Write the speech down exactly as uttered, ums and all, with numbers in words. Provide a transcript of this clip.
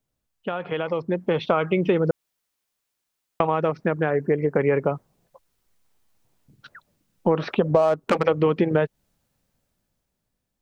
क्या खेला था उसने स्टार्टिंग से ही, मतलब कमा था उसने अपने आईपीएल के करियर का। और उसके बाद तो मतलब दो तीन मैच।